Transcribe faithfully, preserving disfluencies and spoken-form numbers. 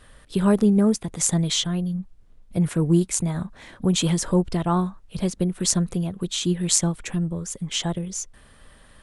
He hardly knows that the sun is shining, and for weeks now, when she has hoped at all, it has been for something at which she herself trembles and shudders.